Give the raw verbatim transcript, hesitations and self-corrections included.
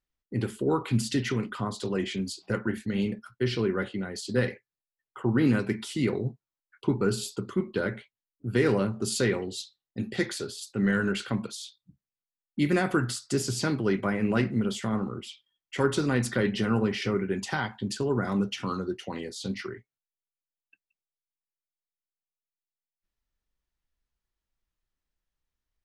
into four constituent constellations that remain officially recognized today: Carina, the keel; Puppis, the poop deck; Vela, the sails; and Pyxis, the mariner's compass. Even after its disassembly by Enlightenment astronomers, charts of the night sky generally showed it intact until around the turn of the twentieth century.